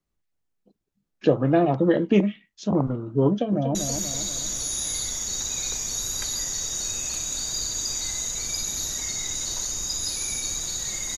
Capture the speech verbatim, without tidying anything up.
Kiểu mình đang làm công nghệ thông tin ấy, xong rồi mình hướng cho nó nó